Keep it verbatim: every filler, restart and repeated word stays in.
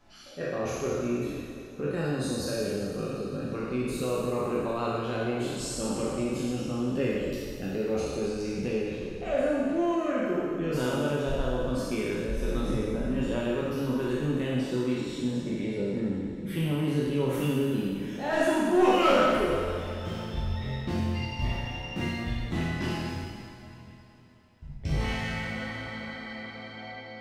Epá, os partidos, por acaso não são seriamente partidos, não é? Partido só a própria palavra já diz se são partidos, mas não ideias. Portanto, eu gosto de coisas e ideias. És um porco! Eu não, agora já estava a conseguir, se eu consigo. Mas já, agora vou dizer uma coisa que não quero ser visto neste episódio. Finaliza aqui ao fim do dia. És um porco!